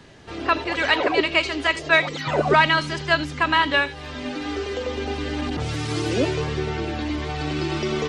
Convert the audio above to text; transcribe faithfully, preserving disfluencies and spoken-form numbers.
Computer and communications expert, Rhino Systems Commander.